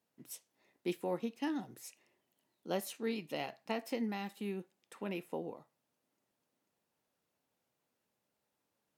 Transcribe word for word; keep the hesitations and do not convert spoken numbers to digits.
before he comes. Let's read that. That's in Matthew twenty-four.